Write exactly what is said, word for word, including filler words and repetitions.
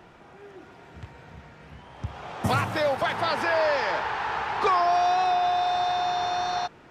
Bateu, vai fazer! Gol!